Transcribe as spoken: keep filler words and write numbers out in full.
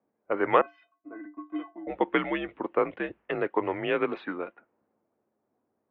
Además, la agricultura juega un papel muy importante en la economía de la ciudad.